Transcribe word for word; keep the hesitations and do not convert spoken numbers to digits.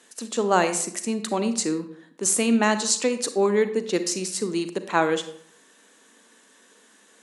of July sixteen twenty-two, the same magistrates ordered the gypsies to leave the parish